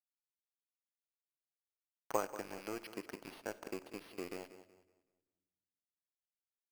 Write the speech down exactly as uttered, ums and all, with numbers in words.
папины дочки пятьдесят третья серия.